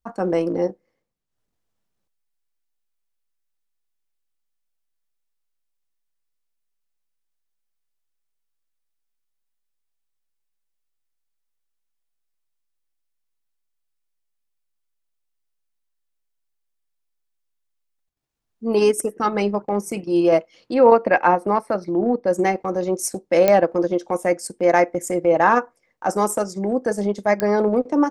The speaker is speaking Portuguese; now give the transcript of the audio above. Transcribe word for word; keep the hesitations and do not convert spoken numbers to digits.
também, né? Nesse eu também vou conseguir, é. E outra, as nossas lutas, né, quando a gente supera, quando a gente consegue superar e perseverar, as nossas lutas, a gente vai ganhando muita